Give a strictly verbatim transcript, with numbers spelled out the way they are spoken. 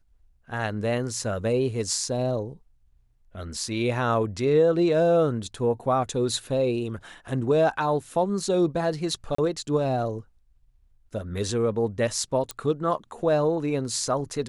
and then survey his cell, and see how dearly earned Torquato's fame, and where Alfonso bade his poet dwell. The miserable despot could not quell the insulted